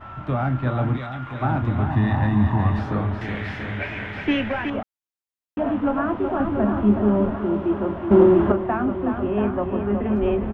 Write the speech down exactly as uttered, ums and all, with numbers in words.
Anche al lavoro diplomatico che è in corso. Sì, guarda. Il diplomatico è partito subito, soltanto che dopo due o tre mesi